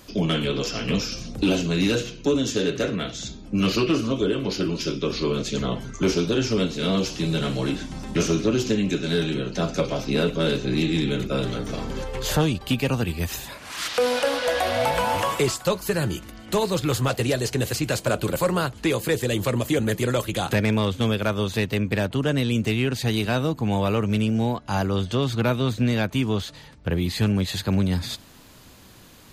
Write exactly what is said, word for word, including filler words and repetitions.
un año, dos años. Las medidas pueden ser eternas. Nosotros no queremos ser un sector subvencionado. Los sectores subvencionados tienden a morir. Los sectores tienen que tener libertad, capacidad para decidir y libertad de mercado. Soy Quique Rodríguez. Stock Ceramic. Todos los materiales que necesitas para tu reforma te ofrece la información meteorológica. Tenemos nueve grados de temperatura. En el interior se ha llegado como valor mínimo a los dos grados negativos. Previsión Moisés Camuñas.